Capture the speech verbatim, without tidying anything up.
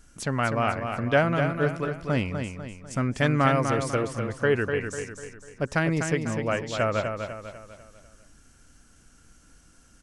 Answer My Lie. From down on the earthlit plains, some ten miles or so from the crater base, a tiny signal light shot up.